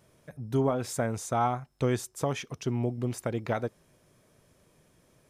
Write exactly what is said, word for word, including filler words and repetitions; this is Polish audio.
DualSense'a to jest coś, o czym mógłbym stary gadać